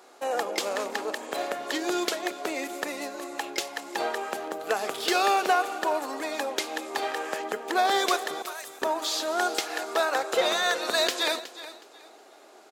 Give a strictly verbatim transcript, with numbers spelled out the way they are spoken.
You make me feel like you're not for real. You play with my emotions, but I can't let you